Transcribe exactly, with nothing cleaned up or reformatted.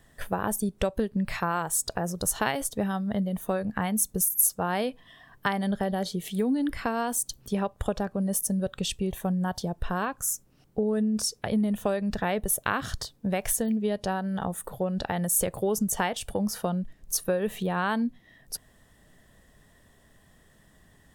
quasi doppelten Cast. Also das heißt, wir haben in den Folgen eins bis zwei einen relativ jungen Cast. Die Hauptprotagonistin wird gespielt von Nadja Parks. Und in den Folgen drei bis acht wechseln wir dann aufgrund eines sehr großen Zeitsprungs von zwölf Jahren